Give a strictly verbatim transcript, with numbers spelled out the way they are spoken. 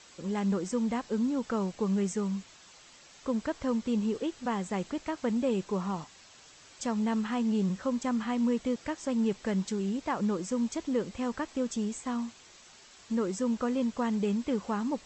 là nội dung đáp ứng nhu cầu của người dùng, cung cấp thông tin hữu ích và giải quyết các vấn đề của họ. Trong năm hai nghìn không trăm hai mươi tư, các doanh nghiệp cần chú ý tạo nội dung chất lượng theo các tiêu chí sau. Nội dung có liên quan đến từ khóa mục